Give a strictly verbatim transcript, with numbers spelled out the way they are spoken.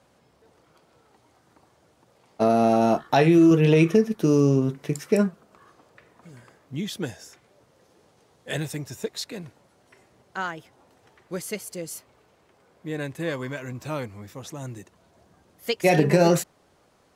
Uh, are you related to Thickskin? Newsmith. Anything to Thickskin? Aye. We're sisters. Me and Antea, we met her in town when we first landed. Thickskin yeah, the girls.